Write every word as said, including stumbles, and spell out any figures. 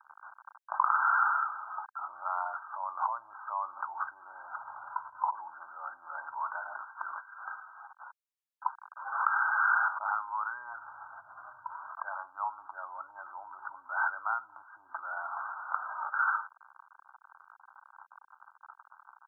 و سالهای سال توفیق روزه‌داری و عبادت داشته باشید. و همواره در ایام جوانی از عمرتون بهره‌مند بشید و